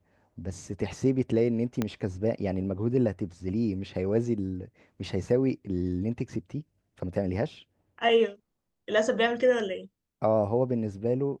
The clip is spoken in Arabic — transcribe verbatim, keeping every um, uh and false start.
بس تحسبي تلاقي ان انت مش كسبان، يعني المجهود اللي هتبذليه مش هيوازي ال... مش هيساوي اللي انت كسبتيه، فما تعمليهاش. ايوه. للاسف بيعمل كده ولا ايه؟ اه، هو بالنسبه له